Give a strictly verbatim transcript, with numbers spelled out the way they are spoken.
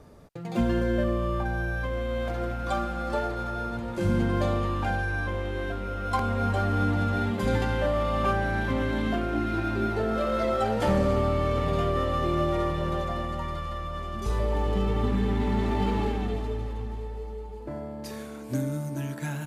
눈을